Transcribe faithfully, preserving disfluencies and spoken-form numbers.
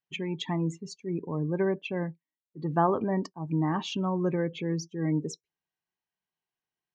century Chinese history or literature, the development of national literatures during this